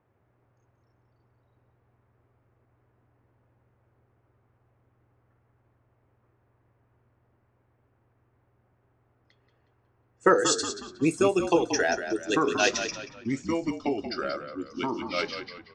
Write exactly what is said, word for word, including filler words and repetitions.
First, we fill the cold trap with liquid nitrogen. We fill the cold trap with liquid nitrogen.